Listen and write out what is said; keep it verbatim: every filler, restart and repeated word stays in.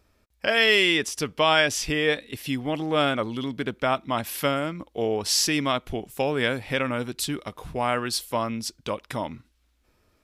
Hey, it's Tobias here. If you want to learn a little bit about my firm or see my portfolio, head on over to acquirers funds dot com.